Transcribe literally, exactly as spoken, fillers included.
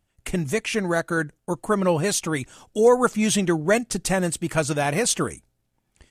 conviction record, or criminal history, or refusing to rent to tenants because of that history.